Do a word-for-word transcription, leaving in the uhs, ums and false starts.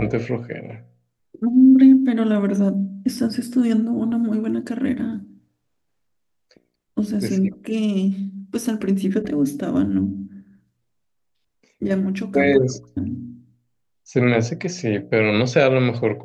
bastante flojera. Hombre, pero la verdad, estás estudiando una muy buena carrera. O sea, Pues sí, siento que, pues al principio te gustaba, ¿no? Ya mucho campo. pues se me hace que sí, pero no sé, a lo mejor